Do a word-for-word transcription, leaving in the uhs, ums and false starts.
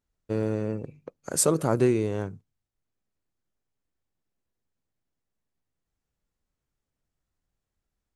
آه، سلطة عادية يعني.